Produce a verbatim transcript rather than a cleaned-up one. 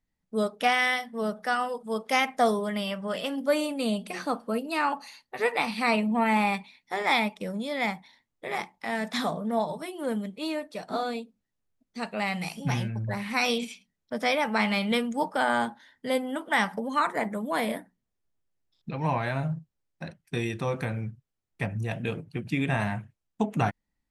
vừa ca vừa câu vừa ca từ nè vừa em vê nè kết hợp với nhau, nó rất là hài hòa, rất là kiểu như là rất là ờ, thổ nộ với người mình yêu, trời ơi thật là lãng mạn, thật là Ừm, hay. Tôi thấy là bài này lên vuốt ờ, lên lúc nào cũng hot là đúng rồi á. đúng rồi á. Tại- thì tôi cần cảm nhận được giống như là thúc đẩy